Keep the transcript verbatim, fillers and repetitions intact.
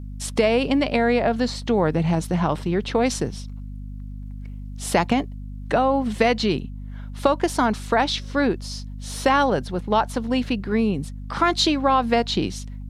Stay in the area of the store that has the healthier choices. Second, go veggie. Focus on fresh fruits, salads with lots of leafy greens, crunchy raw veggies,